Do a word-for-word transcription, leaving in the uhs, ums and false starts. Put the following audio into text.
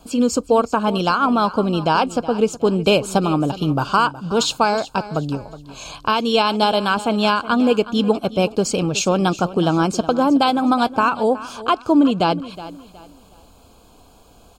Sinusuportahan nila ang mga komunidad sa pagresponde sa mga malaking baha, bushfire at bagyo. Aniya, naranasan niya ang negatibong epekto sa emosyon ng kakulangan sa paghahanda ng mga tao at komunidad